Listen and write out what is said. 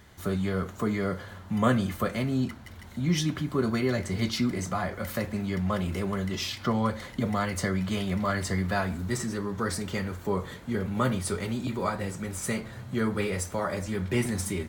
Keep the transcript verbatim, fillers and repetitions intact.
for your for your money, for any. Usually people, the way they like to hit you is by affecting your money. They want to destroy your monetary gain, your monetary value. This is a reversing candle for your money. So any evil eye that has been sent your way as far as your business is,